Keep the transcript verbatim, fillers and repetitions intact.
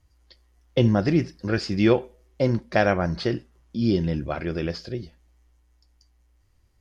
En Madrid residió en Carabanchel y en el barrio de La Estrella.